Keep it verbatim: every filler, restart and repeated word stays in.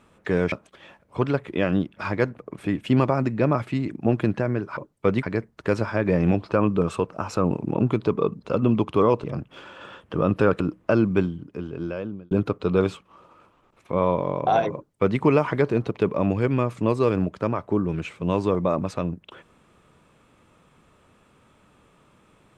خد لك يعني حاجات في فيما بعد الجامعة، في ممكن تعمل ح- فدي حاجات كذا حاجة يعني. ممكن تعمل دراسات أحسن، ممكن تبقى تقدم دكتوراه يعني، تبقى أنت قلب ال- ال- العلم اللي أنت بتدرسه. ف... فدي كلها حاجات أنت بتبقى مهمة في نظر المجتمع كله، مش في نظر بقى مثلا